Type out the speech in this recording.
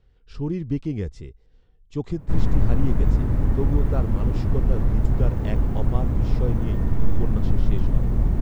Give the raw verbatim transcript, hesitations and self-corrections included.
শরীর বেঁকে গেছে, চোখের দৃষ্টি হারিয়ে গেছে, তবুও তার মানসিকতার ঋজুতার এক অপার বিস্ময় নিয়েই উপন্যাসের শেষ হয়।